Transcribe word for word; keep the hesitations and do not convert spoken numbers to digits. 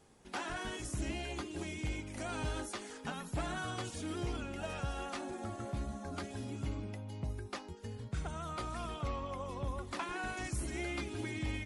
I sing because I found true love in you. Oh, I sing